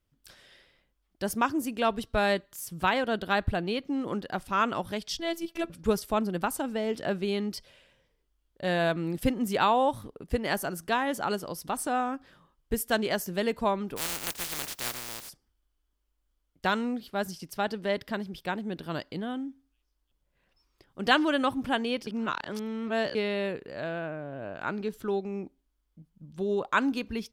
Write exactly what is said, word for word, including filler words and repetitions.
Das machen sie, glaube ich, bei zwei oder drei Planeten und erfahren auch recht schnell. Ich glaube, du hast vorhin so eine Wasserwelt erwähnt. Ähm, finden sie auch, finden erst alles geil, ist alles aus Wasser, bis dann die erste Welle kommt. Dann, ich weiß nicht, die zweite Welt kann ich mich gar nicht mehr dran erinnern. Und dann wurde noch ein Planet äh, angeflogen, wo angeblich